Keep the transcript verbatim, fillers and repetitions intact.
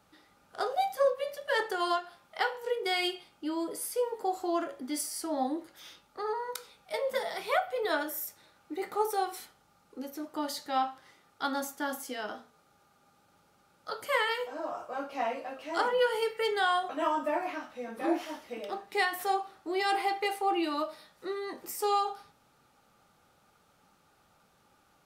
a little bit better. Every day you sing her this song, um, and uh, happiness because of little Koshka, Anastasia. Okay. Oh, okay, okay. Are you happy now? No, I'm very happy. I'm very happy. Okay, so we are happy for you. Um, so